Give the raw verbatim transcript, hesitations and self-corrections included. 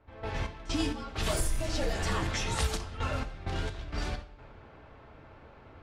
Team up for special attack.